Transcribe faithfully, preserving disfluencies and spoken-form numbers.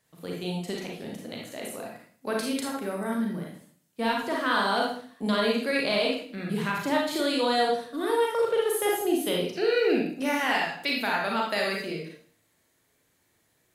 thing to take you into the next day's work. What do you top your ramen with? You have to have ninety degree egg. Mm. You have to have chili oil. And I like a little bit of a sesame seed. Mm, yeah, big vibe. I'm up there with you.